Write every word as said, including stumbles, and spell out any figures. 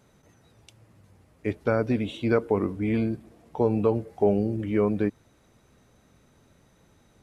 Está dirigida por Bill Condon con un guion de